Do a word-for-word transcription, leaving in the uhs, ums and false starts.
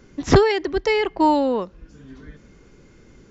сует бутырку